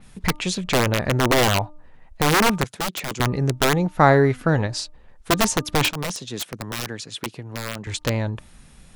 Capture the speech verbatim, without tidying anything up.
pictures of Jonah and the whale, and one of the three children in the burning fiery furnace, for this had special messages for the martyrs, as we can well understand.